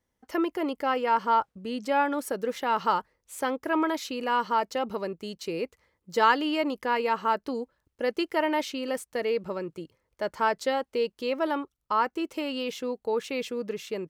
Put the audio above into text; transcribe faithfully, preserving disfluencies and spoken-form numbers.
प्राथमिकनिकायाः बीजाणुसदृशाः संक्रमणशीलाः च भवन्ति चेत्, जालीय निकायाः तु प्रतिकरणशीलस्तरे भवन्ति, तथा च ते केवलं आतिथेयेषु कोशेषु दृश्यन्ते।